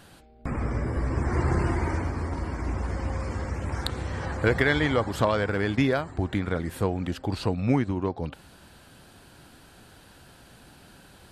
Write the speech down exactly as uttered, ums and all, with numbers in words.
El Kremlin lo acusaba de rebeldía. Putin realizó un discurso muy duro contra